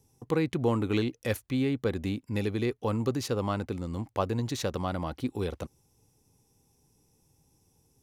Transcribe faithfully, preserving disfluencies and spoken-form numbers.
Corporate ബോണ്ടുകളിൽ എഫ്പിഐ പരിധി നിലവിലെ ഒമ്പത് ശതമാനത്തിൽ നിന്നും പതിനഞ്ച് ശതമാനമാക്കി ഉയർത്തണം.